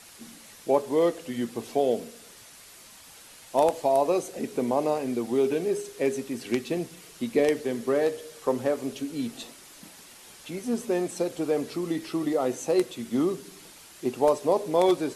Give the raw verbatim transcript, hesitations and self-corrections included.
What work do you perform? Our fathers ate the manna in the wilderness, as it is written, He gave them bread from heaven to eat. Jesus then said to them, Truly, truly, I say to you, it was not Moses